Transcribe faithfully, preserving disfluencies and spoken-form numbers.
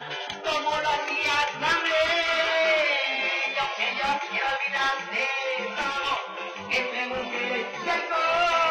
Como la tía yo que yo quiero olvidarte todo, ese mujer